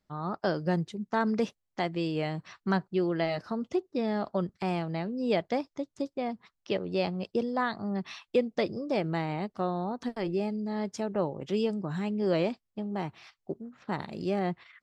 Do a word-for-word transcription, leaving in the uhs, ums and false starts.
Nó ở gần trung tâm đi, tại vì à, mặc dù là không thích à, ồn ào náo nhiệt đấy, thích thích à, kiểu dạng yên lặng, yên tĩnh để mà có thời gian à, trao đổi riêng của hai người ấy, nhưng mà cũng phải à,